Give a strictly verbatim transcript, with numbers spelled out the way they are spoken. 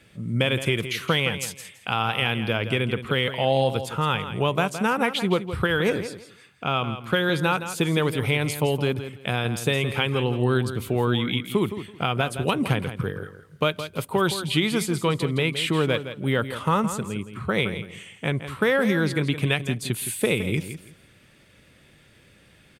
meditative trance uh, and uh, get into prayer all the time. Well, that's not actually what prayer is. Um, prayer is not sitting there with your hands folded and saying kind little words before you eat food. Uh, that's one kind of prayer. But, of course, Jesus is going to make sure that we are constantly praying. And prayer here is going to be connected to faith.